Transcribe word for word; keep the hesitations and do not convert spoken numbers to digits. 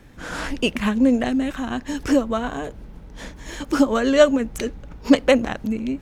อีกครั้งหนึ่งได้ไหมคะเผื่อว่าเผื่อว่าเรื่องมันจะไม่เป็นแบบนี้